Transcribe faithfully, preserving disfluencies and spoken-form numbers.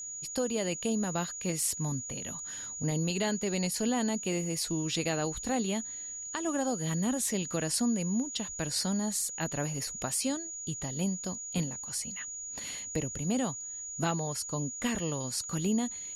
Historia de Keima Vázquez Montero, una inmigrante venezolana que desde su llegada a Australia ha logrado ganarse el corazón de muchas personas a través de su pasión y talento en la cocina. Pero primero, vamos con Carlos Colina,